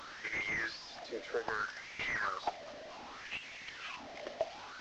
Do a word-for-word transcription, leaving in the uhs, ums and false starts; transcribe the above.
used to trigger heroes.